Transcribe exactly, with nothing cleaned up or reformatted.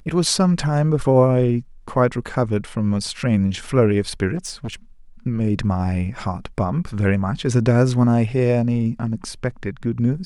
It was some time before I quite recovered from a strange flurry of spirits, which made my heart bump very much, as it does when I hear any unexpected good news.